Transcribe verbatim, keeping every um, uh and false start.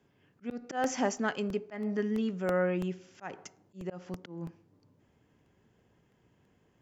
Reuters has not independently verified either photo.